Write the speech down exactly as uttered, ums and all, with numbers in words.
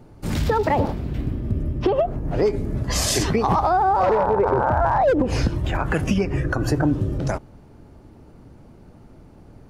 Surprise. अरे शिल्पी, अरे अरे अरे क्या करती है? कम से कम